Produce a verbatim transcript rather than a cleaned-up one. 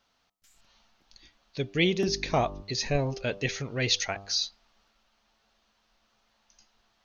The Breeders' Cup is held at different racetracks.